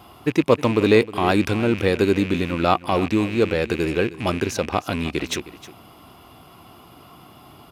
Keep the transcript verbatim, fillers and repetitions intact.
രണ്ടായിരത്തി പത്തൊമ്പതിലെ ആയുധങ്ങൾ ഭേദഗതി ബില്ലിനുള്ള ഔദ്യോഗിക ഭേദഗതികൾ മന്ത്രിസഭ അംഗീകരിച്ചു.